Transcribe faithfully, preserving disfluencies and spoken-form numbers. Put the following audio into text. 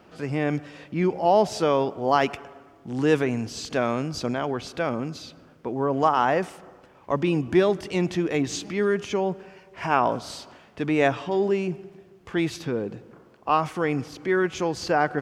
to him, you also, like living stones, so now we're stones, but we're alive, are being built into a spiritual house to be a holy priesthood, offering spiritual sacrifice